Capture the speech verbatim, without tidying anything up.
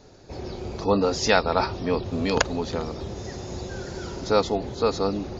图文的西雅达啦，没有没有图文西雅达。这要说这车